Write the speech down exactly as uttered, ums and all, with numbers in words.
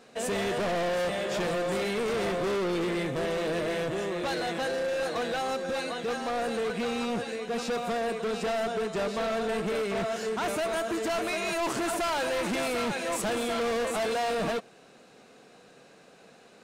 से रोशनी हुई है बलगल उला बिकमाल ही कशफ दुजाब जमाल ही हसनत जमीउ खिसाल ही सल्लु अलैहि